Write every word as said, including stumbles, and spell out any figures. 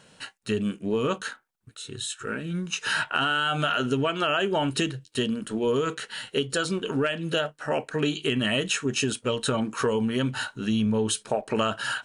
didn't work, which is strange. Um, the one that I wanted didn't work. It doesn't render properly in Edge, which is built on Chromium, the most popular